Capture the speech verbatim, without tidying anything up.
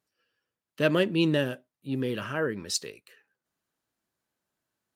That might mean that you made a hiring mistake.